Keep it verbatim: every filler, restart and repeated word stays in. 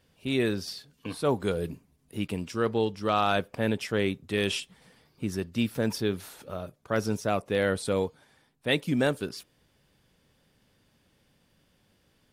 He is so good. He can dribble, drive, penetrate, dish. He's a defensive uh, presence out there. So thank you, Memphis.